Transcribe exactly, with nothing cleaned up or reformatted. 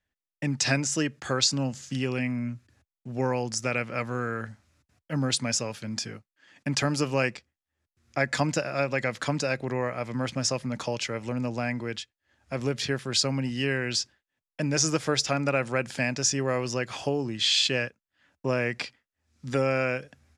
intensely personal feeling worlds that I've ever immersed myself into. In terms of like, I come to uh, like I've come to Ecuador. I've immersed myself in the culture. I've learned the language. I've lived here for so many years, and this is the first time that I've read fantasy where I was like, "Holy shit!" Like the